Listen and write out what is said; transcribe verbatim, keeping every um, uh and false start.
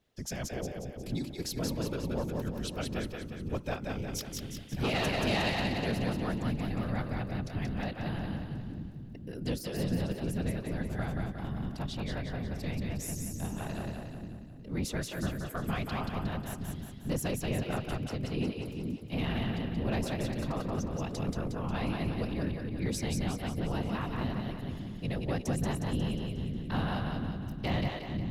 Example. Can you explain a little bit more from your perspective what that means? Yeah, yeah, yeah. There's, there's more than like I know around that time, but uh, there's there's another piece that I learned from um, Tashi Earhart was doing this uh, research for, for my talk on that. This idea of objectivity and what I started to call it was what to why, and what you're you're saying now, like what happened, you know, what does that mean? Um, and